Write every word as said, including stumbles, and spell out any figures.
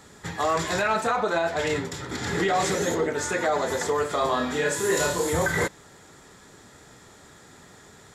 Um, and then on top of that, I mean, we also think we're going to stick out like a sore thumb on P S three, and that's what we hope for.